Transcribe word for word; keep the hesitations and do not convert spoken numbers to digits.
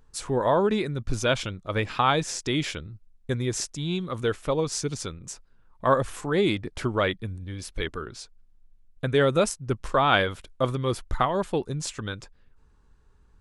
who are already in the possession of a high station in the esteem of their fellow citizens are afraid to write in the newspapers, and they are thus deprived of the most powerful instrument